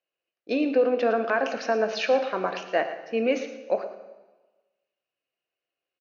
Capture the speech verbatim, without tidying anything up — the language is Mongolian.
Ийм дүрм журам гарал угсаанаас шууд хамааралтай. Тиймээс огт